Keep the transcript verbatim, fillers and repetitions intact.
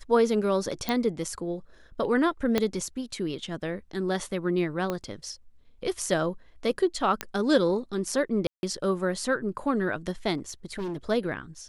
Boys and girls attended this school, but were not permitted to speak to each other unless they were near relatives. If so, they could talk a little on certain days over a certain corner of the fence between the playgrounds.